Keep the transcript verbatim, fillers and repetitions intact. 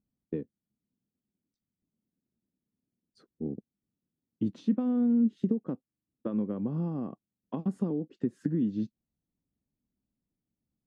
で、そう、一番ひどかったのが、まあ、朝起きてすぐいじ